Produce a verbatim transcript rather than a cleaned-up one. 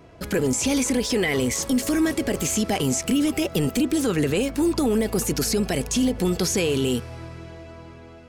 Provinciales y regionales. Infórmate, participa e inscríbete en doble u doble u doble u punto una constitución para chile punto c l.